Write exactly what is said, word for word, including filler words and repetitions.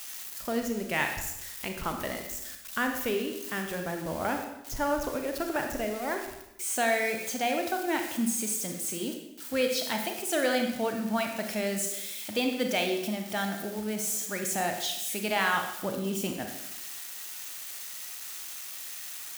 closing the gaps, and confidence. I'm Fee, I'm joined by Laura. Tell us what we're going to talk about today, Laura. So today we're talking about consistency, which I think is a really important point because at the end of the day, you can have done all this research, figured out what you think that